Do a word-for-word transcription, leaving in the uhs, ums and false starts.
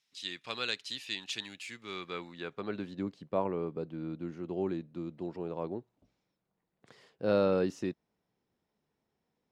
qui est pas mal actif, et une chaîne YouTube euh, bah, où il y a pas mal de vidéos qui parlent euh, bah, de, de jeux de rôle et de Donjons et Dragons. Euh, et c'est